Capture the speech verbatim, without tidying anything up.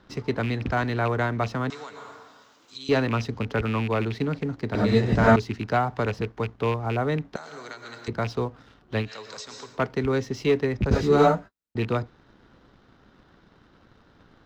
que también estaban elaboradas en base a marihuana. Y además se encontraron hongos alucinógenos que también estaban dosificadas para ser puestos a la venta, logrando en este caso la incautación por parte de los ese siete de esta ciudad de todas